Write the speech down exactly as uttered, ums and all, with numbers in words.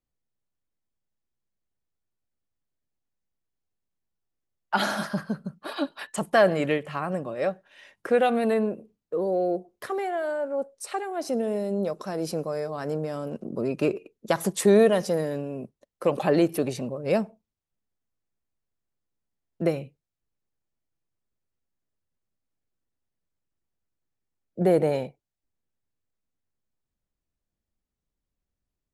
잡다한 일을 다 하는 거예요? 그러면은, 어, 카메라로 촬영하시는 역할이신 거예요? 아니면 뭐 이게 약속 조율하시는 그런 관리 쪽이신 거예요? 네. 네네.